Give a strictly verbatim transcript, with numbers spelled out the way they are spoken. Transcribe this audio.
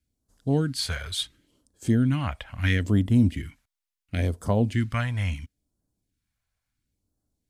Lord says, "Fear not, I have redeemed you. I have called you by name."